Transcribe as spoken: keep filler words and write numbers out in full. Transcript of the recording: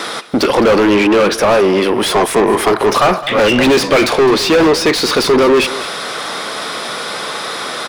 de Robert Downey junior, et cetera, ils sont en fin, en fin de contrat. Euh, Gwyneth Paltrow aussi a annoncé que ce serait son dernier film.